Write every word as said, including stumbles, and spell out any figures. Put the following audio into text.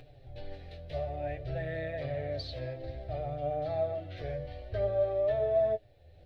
My blessed fountain from